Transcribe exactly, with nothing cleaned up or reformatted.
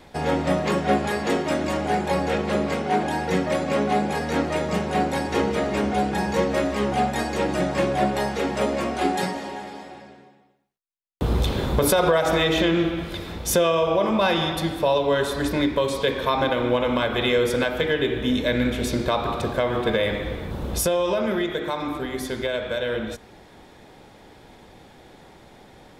What's up, Brass Nation? So one of my YouTube followers recently posted a comment on one of my videos, and I figured it'd be an interesting topic to cover today. So let me read the comment for you so you get a better understanding.